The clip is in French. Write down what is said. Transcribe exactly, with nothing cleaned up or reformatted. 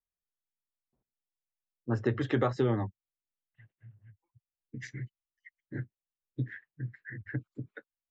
Bah, c'était plus que Barcelone, hein.